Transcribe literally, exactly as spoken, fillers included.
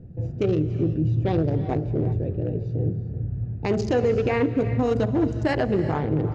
states would be strangled by too much regulation. And so they began to oppose a whole set of environmental